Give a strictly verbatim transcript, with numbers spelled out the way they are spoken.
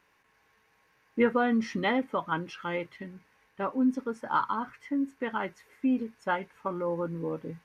Wir wollen schnell voranschreiten, da unseres Erachtens bereits viel Zeit verloren wurde.